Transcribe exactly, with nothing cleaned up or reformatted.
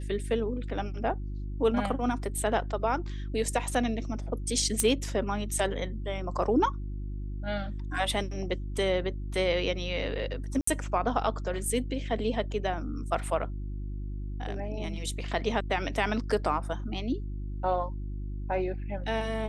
فلفل والكلام ده، والمكرونة بتتسلق طبعا، ويستحسن انك ما تحطيش زيت في مية سلق المكرونة مم. عشان بت, بت يعني بتمسك في بعضها اكتر. الزيت بيخليها كده مفرفرة، تمام. يعني مش بيخليها تعمل تعمل قطع، فاهماني؟ اه ايوه فهمت. آه